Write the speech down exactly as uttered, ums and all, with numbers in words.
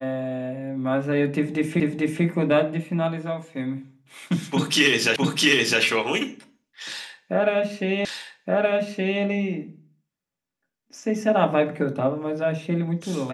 É, mas aí eu tive dif- dificuldade de finalizar o filme. Por quê? Já, por quê? Já achou ruim? Cara, achei, cara, achei ele. Não sei se era a vibe que eu tava, mas eu achei ele muito